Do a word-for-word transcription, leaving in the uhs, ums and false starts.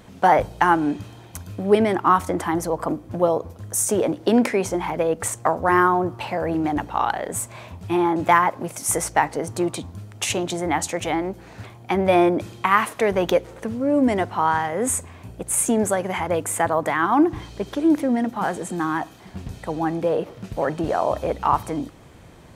But um, women oftentimes will, come, will see an increase in headaches around perimenopause, and that we suspect is due to changes in estrogen. And then after they get through menopause, it seems like the headaches settle down, but getting through menopause is not a one-day ordeal. It often